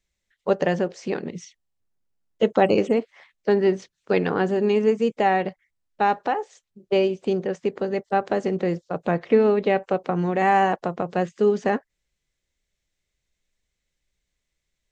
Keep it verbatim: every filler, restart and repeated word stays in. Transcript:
otras opciones. ¿Te parece? Entonces, bueno, vas a necesitar papas de distintos tipos de papas, entonces papa criolla, papa morada, papa pastusa.